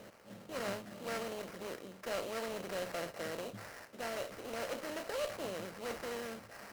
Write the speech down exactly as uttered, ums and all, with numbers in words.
you know, where we need to do, go, where we need to go with our thirty. But, you know, it's in the Philippines, which is